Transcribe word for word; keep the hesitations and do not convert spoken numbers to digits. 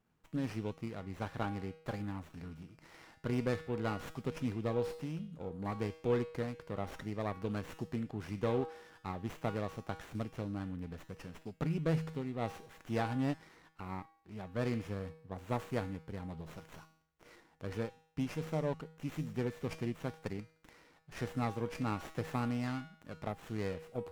životy, aby zachránili trinásť ľudí. Príbeh podľa skutočných udalostí o mladej Poľke, ktorá skrývala v dome skupinku Židov a vystavila sa tak smrteľnému nebezpečenstvu. Príbeh, ktorý vás vtiahne a ja verím, že vás zasiahne priamo do srdca. Takže píše sa rok devätnásťstoštyridsaťtri. šestnásťročná Stefania pracuje v